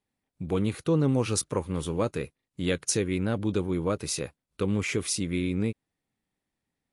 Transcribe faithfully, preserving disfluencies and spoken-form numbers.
Бо ніхто не може спрогнозувати, як ця війна буде воюватися, тому що всі війни